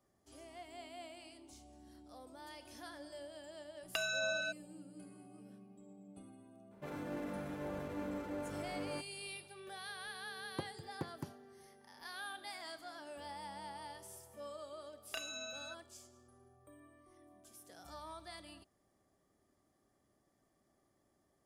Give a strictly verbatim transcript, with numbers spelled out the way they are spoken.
Change all my colors for you. Take my love, I'll never ask for too much. Just all that you